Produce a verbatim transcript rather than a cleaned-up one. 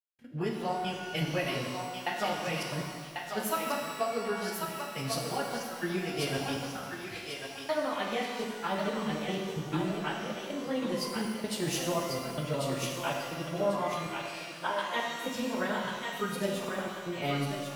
With volume and winning, that's all great. Let's talk about Butler versus thing. So what was for you the game of beat? I don't know, I guess I didn't I didn't I didn't play this picture short until I was more often I, I, I came around afterwards bench around and